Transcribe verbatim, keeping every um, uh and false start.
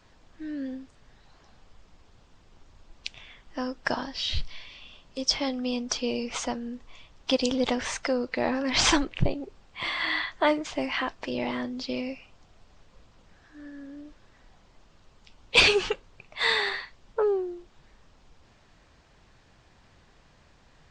Hmm. Oh gosh, you turned me into some giddy little schoolgirl or something. I'm so happy around you. Hmm. mm.